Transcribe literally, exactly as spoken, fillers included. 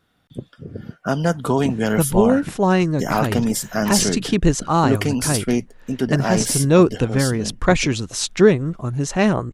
I'm not going very the far. The boar flying a the kite alchemist answered, has to keep his eye on the kite straight into the and eyes has to note the, the various pressures of the string on his hand.